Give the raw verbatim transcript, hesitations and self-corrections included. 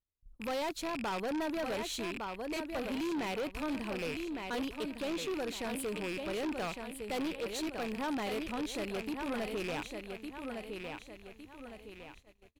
वयाच्या बावन्नाव्या वर्षी ते पहिली मॅरेथॉन धावले आणि एक्क्याऐंशी वर्षांचे होईपर्यंत त्यांनी एकशे पंधरा मॅरेथॉन शर्यती पूर्ण केल्या.